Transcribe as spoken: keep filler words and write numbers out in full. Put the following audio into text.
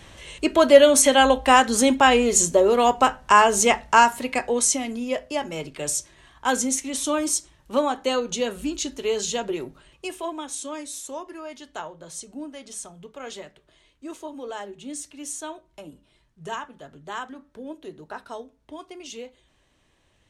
e poderão ser alocados em países da Europa, Ásia, África, Oceania e Américas. As inscrições vão até o dia vinte e três de abril. Informações sobre o edital da segunda edição do projeto e o formulário de inscrição em w w w ponto educacau ponto m g.